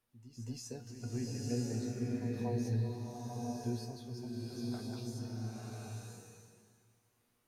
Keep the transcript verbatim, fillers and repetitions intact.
dix-sept rue des Belles Maisons, trente-sept, deux cent soixante-dix à Marseille